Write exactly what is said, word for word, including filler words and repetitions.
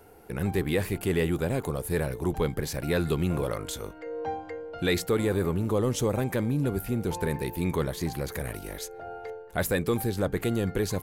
Un viaje que le ayudará a conocer al grupo empresarial Domingo Alonso. La historia de Domingo Alonso arranca en mil novecientos treinta y cinco en las Islas Canarias. Hasta entonces la pequeña empresa